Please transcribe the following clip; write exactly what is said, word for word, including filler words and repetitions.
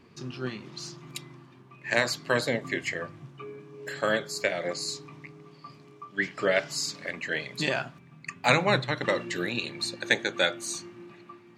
and dreams. Past, present, future. Current status. Regrets and dreams. Yeah. I don't want to talk about dreams. I think that that's